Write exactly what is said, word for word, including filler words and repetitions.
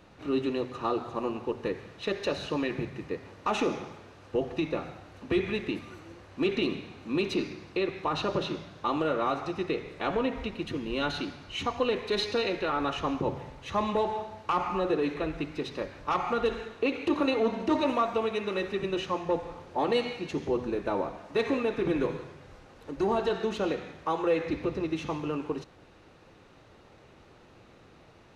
প্রয়োজনীয় খাল খনন করতে স্বেচ্ছাশ্রমের ভিত্তিতে। আসুন বক্তৃতা, বিবৃতি, মিটিং, মিছিল এর পাশাপাশি আমরা রাজনীতিতে এমন একটি কিছু নিয়ে আসি, সকলের চেষ্টায় এটা আনা সম্ভব সম্ভব আপনাদের ঐকান্তিক চেষ্টায়, আপনাদের একটুখানি উদ্যোগের মাধ্যমে কিন্তু নেতৃবৃন্দ সম্ভব অনেক কিছু বদলে দেওয়া। দেখুন নেতৃবৃন্দ, দু হাজার দু সালে আমরা একটি প্রতিনিধি সম্মেলন করেছি।